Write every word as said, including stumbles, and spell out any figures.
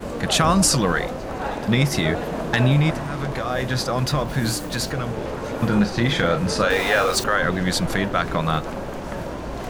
a chancellery beneath you, and you need to have a guy just on top who's just going to walk around in a t-shirt and say, yeah, that's great, I'll give you some feedback on that.